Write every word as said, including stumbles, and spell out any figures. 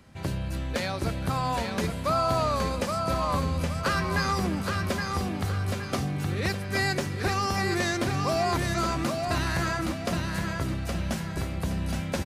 There's a calm before the storm. I know, I know, it's been coming for some time.